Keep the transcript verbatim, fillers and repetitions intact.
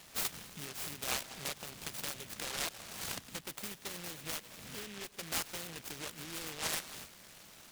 you see that methane percentage go up. But the key thing is that in with the methane, which is what we really want,